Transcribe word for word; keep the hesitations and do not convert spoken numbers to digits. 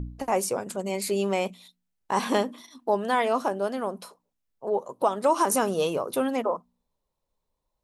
太喜欢春天，是因为，啊，我们那儿有很多那种土，我广州好像也有，就是那种。